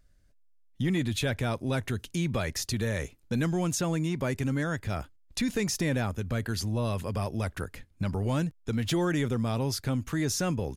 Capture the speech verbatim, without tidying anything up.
You need to check out Lectric E-Bikes today, the number one selling e-bike in America. Two things stand out that bikers love about Lectric. Number one, the majority of their models come pre-assembled,